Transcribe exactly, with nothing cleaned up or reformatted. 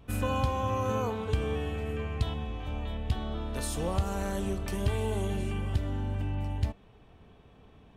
for me. That's why you came.